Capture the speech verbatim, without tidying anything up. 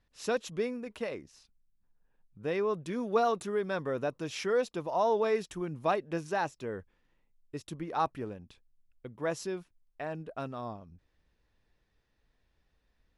Such being the case, they will do well to remember that the surest of all ways to invite disaster is to be opulent, aggressive, and unarmed.